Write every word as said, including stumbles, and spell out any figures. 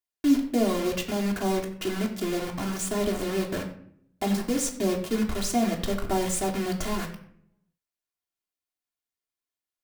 hill which men called Janiculum on the side of the river, and this hill King Porsenna took by a sudden attack.